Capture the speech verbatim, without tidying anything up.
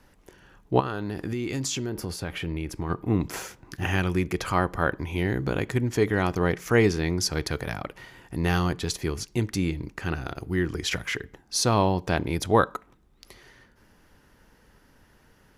One, the instrumental section needs more oomph. I had a lead guitar part in here, but I couldn't figure out the right phrasing, so I took it out. And now it just feels empty and kind of weirdly structured. So that needs work.